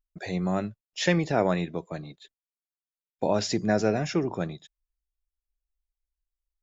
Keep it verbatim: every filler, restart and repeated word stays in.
پیمان چه می توانید بکنید؟ با آسیب نزدن شروع کنید.